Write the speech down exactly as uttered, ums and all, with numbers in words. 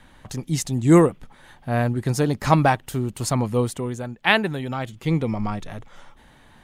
in Eastern Europe. And we can certainly come back to, to some of those stories, and, and in the United Kingdom, I might add.